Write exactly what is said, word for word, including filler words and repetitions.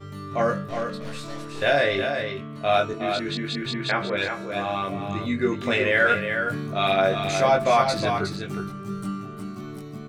Our, our, our today, uh, the uh, news, news, news, news, with, um, the Yugo Plein Air, uh, uh, Shod boxes in for